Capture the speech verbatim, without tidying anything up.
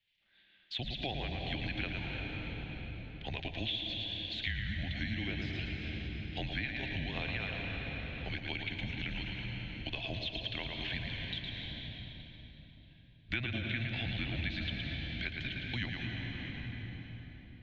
Soppbaneren Jonny Brenna. Han er på post, skuer mot høyre og venstre. Han vet at noe er i gjæra. Han vet bare ikke hvor eller når. Og det er hans oppdrag å finne ut. Denne boken handler om disse to, Petter og Jonny.